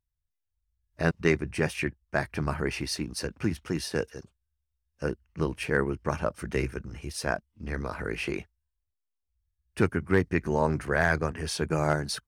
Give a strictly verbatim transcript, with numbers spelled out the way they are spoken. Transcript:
And David gestured back to Maharishi's seat and said, please, please sit. And a little chair was brought up for David, and he sat near Maharishi. Took a great big long drag on his cigar and